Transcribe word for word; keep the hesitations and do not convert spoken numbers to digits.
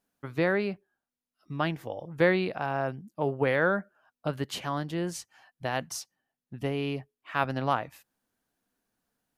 very mindful, very uh, aware of the challenges that they have in their life.